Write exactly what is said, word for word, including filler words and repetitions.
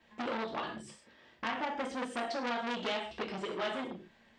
the old ones. I thought this was such a lovely gift because it wasn't